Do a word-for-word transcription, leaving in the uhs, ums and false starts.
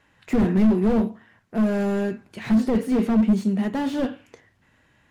卷没有用，呃，还是得自己放平心态。但是